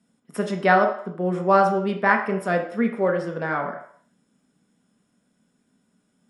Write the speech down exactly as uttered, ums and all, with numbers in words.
At such a gallop, the bourgeoise will be back inside three quarters of an hour.